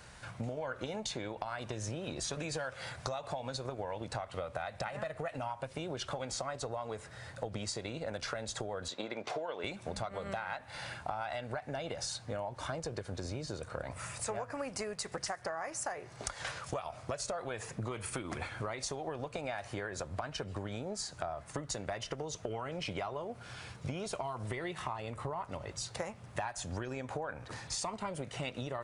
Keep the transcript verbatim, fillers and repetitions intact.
more into eye disease. So these are glaucomas of the world, we talked about that. Diabetic yeah. retinopathy, which coincides along with obesity and the trends towards eating poorly, we'll talk mm. about that, uh, and retinitis, you know, all kinds of different diseases occurring. So yeah. what can we do to protect our eyesight? Well, let's start with good food, right? So what we're looking at here is a bunch of greens, uh, fruits and vegetables, orange, yellow. These are very high in carotenoids. Okay. That's really important. Sometimes we can't eat our